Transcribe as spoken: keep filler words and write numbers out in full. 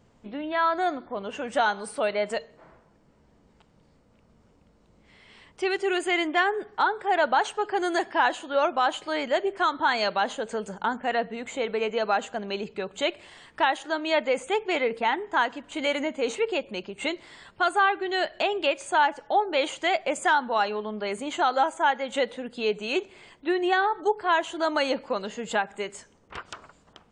dünyanın konuşacağını söyledi. Twitter üzerinden Ankara Başbakanı'nı karşılıyor başlığıyla bir kampanya başlatıldı. Ankara Büyükşehir Belediye Başkanı Melih Gökçek karşılamaya destek verirken takipçilerini teşvik etmek için pazar günü en geç saat on beşte Esenboğa yolundayız. İnşallah sadece Türkiye değil, dünya bu karşılamayı konuşacak dedi.